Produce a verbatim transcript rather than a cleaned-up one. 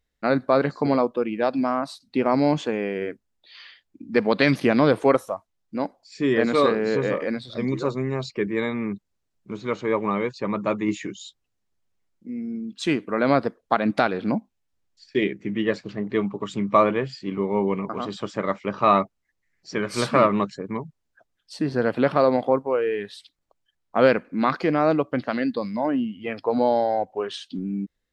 final el padre es como la autoridad más, digamos, eh, de potencia, ¿no? De fuerza, ¿no? Sí, En eso, eso es- ese, en ese hay muchas sentido. niñas que tienen, no sé si lo has oído alguna vez, se llama daddy issues. Mm, sí, problemas de parentales, ¿no? Sí, típicas que se han criado un poco sin padres y luego, bueno, pues Ajá. eso se refleja, se refleja a las Sí, noches, ¿no? sí, se refleja a lo mejor, pues, a ver, más que nada en los pensamientos, ¿no? Y, y en cómo, pues,